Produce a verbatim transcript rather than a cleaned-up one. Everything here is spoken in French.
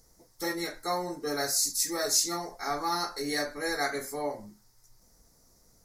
Tenir compte de la situation avant et après la réforme.